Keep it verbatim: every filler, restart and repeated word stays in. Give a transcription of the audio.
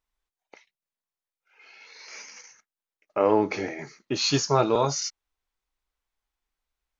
Okay, ich schieß mal los.